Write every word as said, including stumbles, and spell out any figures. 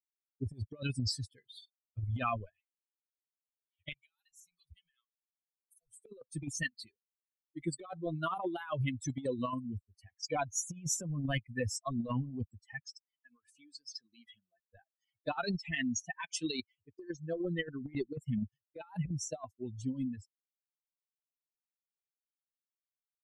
with his brothers and sisters of Yahweh. And God has singled him out for Philip to be sent to, because God will not allow him to be alone with the text. God sees someone like this alone with the text and refuses to leave him like that. God intends to actually, if there is no one there to read it with him, God himself will join this